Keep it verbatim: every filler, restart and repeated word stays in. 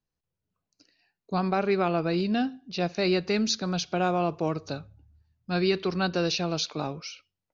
Quan va arribar la veïna, ja feia temps que m'esperava a la porta: m'havia tornat a deixar les claus.